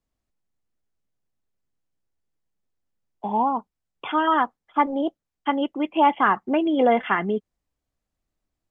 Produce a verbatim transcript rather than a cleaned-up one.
อ๋อถ้าคณิตคณิตวิทยาศาสตร์ไม่มีเลยค่ะมี